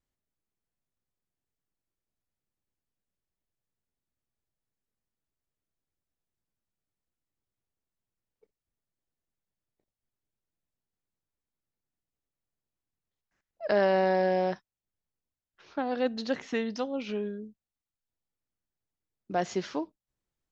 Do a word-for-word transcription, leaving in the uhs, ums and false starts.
Euh... Arrête de dire que c'est évident, je... Bah c'est faux.